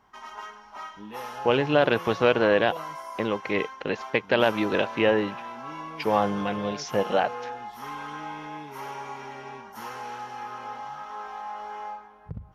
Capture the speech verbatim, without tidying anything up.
¿Cuál es la respuesta verdadera en lo que respecta a la biografía de Joan Manuel Serrat?